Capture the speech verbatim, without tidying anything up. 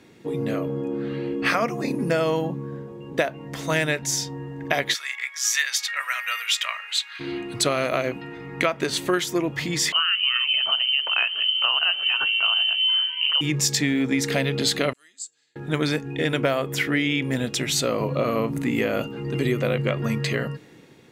we know. How do we know that planets actually exist around other stars? And so I, I got this first little piece here. Leads to these kind of discoveries, and it was in about three minutes or so of the uh, the video that I've got linked here.